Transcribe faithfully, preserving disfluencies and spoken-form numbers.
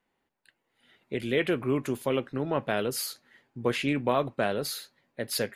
It later grew to Falaknuma Palace, Bashir Bagh Palace, et cetera.